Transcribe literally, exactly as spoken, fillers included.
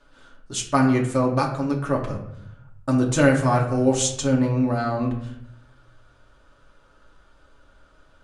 The Spaniard fell back on the crupper, and the terrified horse, turning round,